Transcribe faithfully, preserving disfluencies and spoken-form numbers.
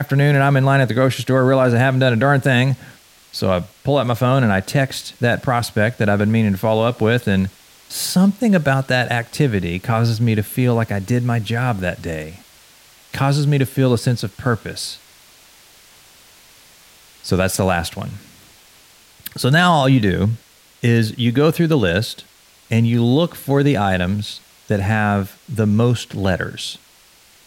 afternoon and I'm in line at the grocery store, I realize I haven't done a darn thing. So I pull out my phone and I text that prospect that I've been meaning to follow up with, and something about that activity causes me to feel like I did my job that day. Causes me to feel a sense of purpose. So that's the last one. So now all you do is you go through the list and you look for the items that have the most letters.